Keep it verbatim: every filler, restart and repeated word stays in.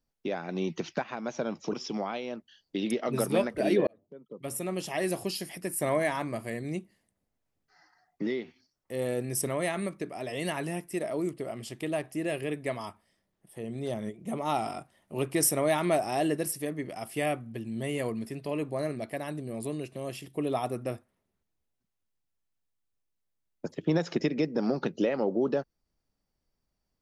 يعني تفتحها مثلا في كورس معين يجي يأجر بالظبط، منك ايوه. السنتر. بس انا مش عايز اخش في حته ثانويه عامه، فاهمني؟ ليه؟ آه، ان ثانويه عامه بتبقى العين عليها كتير قوي، وبتبقى مشاكلها كتيره غير الجامعه. فاهمني؟ يعني الجامعه وغير كده، الثانويه عامه اقل درس فيها بيبقى فيها بالمية والميتين طالب، وانا المكان عندي ما اظنش ان هو يشيل كل العدد ده. بس في ناس كتير جدا ممكن تلاقيها موجوده